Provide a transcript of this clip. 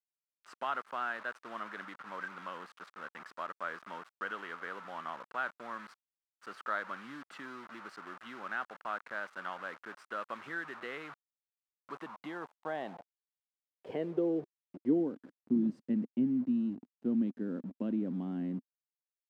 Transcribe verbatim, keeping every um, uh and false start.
Spotify, that's the one I'm going to be promoting the most, just because I think Spotify is most readily available on all the platforms. Subscribe on YouTube, leave us a review on Apple Podcasts, and all that good stuff. I'm here today with a dear friend, Kendall York, who's an indie filmmaker buddy of mine.